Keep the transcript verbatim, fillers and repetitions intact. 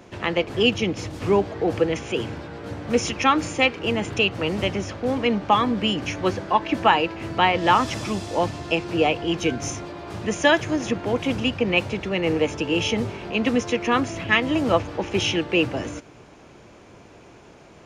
and that agents broke open a safe. Mister Trump said in a statement that his home in Palm Beach was occupied by a large group of F B I agents. The search was reportedly connected to an investigation into Mister Trump's handling of official papers.